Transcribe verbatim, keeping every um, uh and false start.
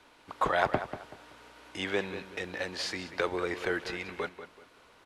crap, even in N C double A thirteen, but